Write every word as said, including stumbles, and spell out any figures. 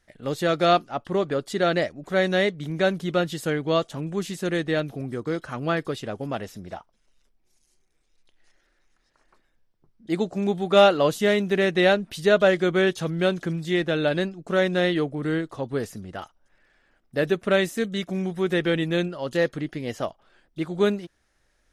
러시아가 앞으로 며칠 안에 우크라이나의 민간 기반 시설과 정부 시설에 대한 공격을 강화할 것이라고 말했습니다. 미국 국무부가 러시아인들에 대한 비자 발급을 전면 금지해달라는 우크라이나의 요구를 거부했습니다. 네드 프라이스 미 국무부 대변인은 어제 브리핑에서 미국은